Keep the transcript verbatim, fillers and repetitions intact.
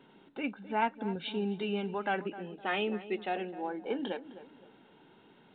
the exact machinery and what are the enzymes which are involved in reps.